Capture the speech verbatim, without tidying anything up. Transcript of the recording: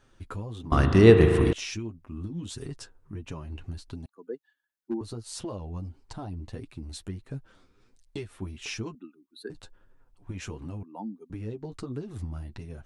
"Because, my dear, if we should lose it," rejoined Mister Nickleby, who was a slow and time-taking speaker, "if we should lose it, we shall no longer be able to live, my dear."